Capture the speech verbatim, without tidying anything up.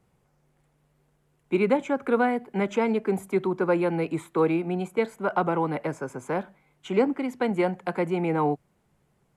Передачу открывает начальник Института военной истории Министерства обороны СССР, член-корреспондент Академии наук.